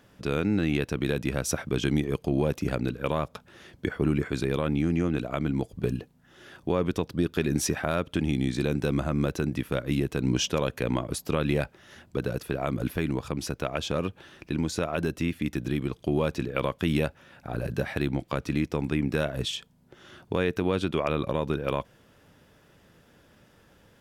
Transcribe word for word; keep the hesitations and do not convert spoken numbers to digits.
نية بلادها سحب جميع قواتها من العراق بحلول حزيران يونيو من العام المقبل. وبتطبيق الانسحاب تنهي نيوزيلندا مهمة دفاعية مشتركة مع أستراليا بدأت في العام ألفين وخمسة عشر للمساعدة في تدريب القوات العراقية على دحر مقاتلي تنظيم داعش. ويتواجد على الأراضي العراقية